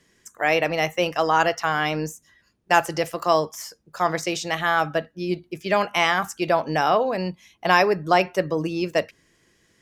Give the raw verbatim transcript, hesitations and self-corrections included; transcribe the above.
right? I mean, I think a lot of times that's a difficult conversation to have, but you, if you don't ask, you don't know. And, and I would like to believe that